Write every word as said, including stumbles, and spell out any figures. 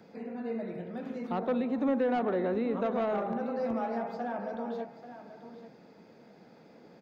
कितना दे, मैं लिखित में भी दे। हाँ तो लिखित में देना पड़ेगा जी। तब हमने तो हमारे अफसर हमने तो उनसे